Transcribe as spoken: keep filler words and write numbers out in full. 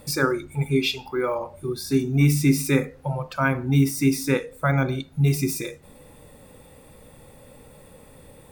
necessary in Haitian Creole, you will say nécessaire. One more time, nécessaire. Finally, nécessaire.